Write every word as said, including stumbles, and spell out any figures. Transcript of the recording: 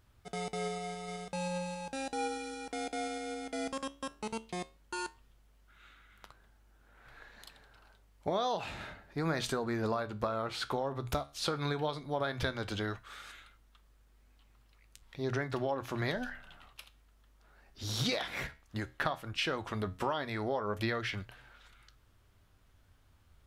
Well, you may still be delighted by our score, but that certainly wasn't what I intended to do. Can you drink the water from here? Yuck! You cough and choke from the briny water of the ocean.